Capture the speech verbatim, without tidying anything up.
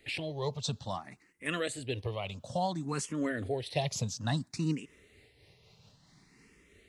National Roper Supply. N R S has been providing quality Western wear and horse tack since nineteen eighty.